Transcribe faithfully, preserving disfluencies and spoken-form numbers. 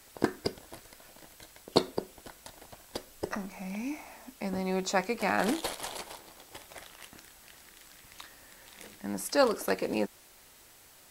Okay, and then you would check again. And it still looks like it needs